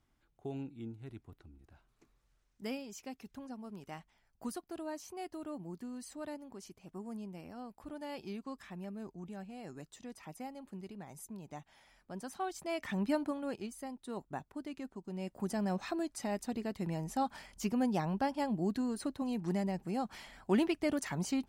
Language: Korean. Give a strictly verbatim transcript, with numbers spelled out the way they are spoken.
공인혜 리포터입니다. 네, 이 시각 교통정보입니다. 고속도로와 시내도로 모두 수월하는 곳이 대부분인데요. 코로나십구 감염을 우려해 외출을 자제하는 분들이 많습니다. 먼저 서울 시내 강변북로 일산 쪽 마포대교 부근에 고장난 화물차 처리가 되면서 지금은 양방향 모두 소통이 무난하고요. 올림픽대로 잠실